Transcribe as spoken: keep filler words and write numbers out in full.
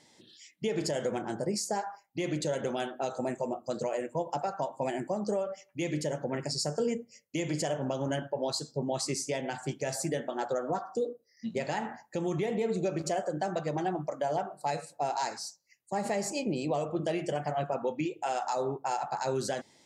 Dia bicara domain antariksa, dia bicara domain uh, command control and apa command and control, dia bicara komunikasi satelit, dia bicara pembangunan pemosisian navigasi dan pengaturan waktu, hmm. ya kan? Kemudian dia juga bicara tentang bagaimana memperdalam Five uh, Eyes. Five Eyes ini walaupun tadi diterangkan oleh Pak Bobby uh, uh, apa Auzan